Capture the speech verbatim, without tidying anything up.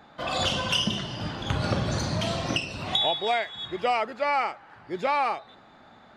All black. Good job, good job, good job.